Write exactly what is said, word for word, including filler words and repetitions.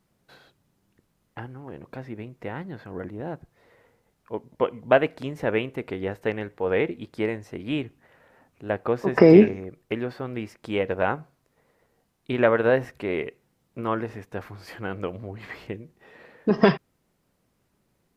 Ah, no, bueno, casi veinte años en realidad. O- po- Va de quince a veinte que ya está en el poder y quieren seguir. La cosa es Ok, que ellos son de izquierda y la verdad es que no les está funcionando muy bien.